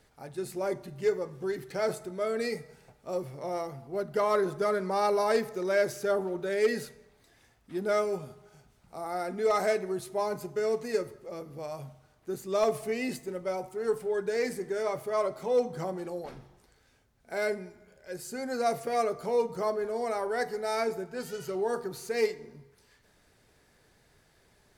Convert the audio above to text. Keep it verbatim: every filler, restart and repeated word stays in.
I'd just like to give a brief testimony of uh, what God has done in my life the last several days. You know, I knew I had the responsibility of, of uh, this love feast, and about three or four days ago I felt a cold coming on. And as soon as I felt a cold coming on, I recognized that this is the work of Satan.